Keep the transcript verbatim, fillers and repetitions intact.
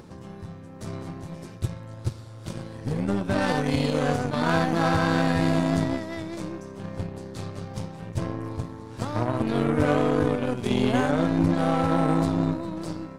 In the valley of my mind, on the road of the unknown,